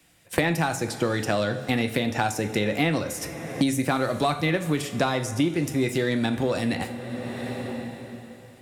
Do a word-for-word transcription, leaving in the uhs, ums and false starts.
fantastic storyteller, and a fantastic data analyst. He's the founder of Blocknative, which dives deep into the Ethereum mempool and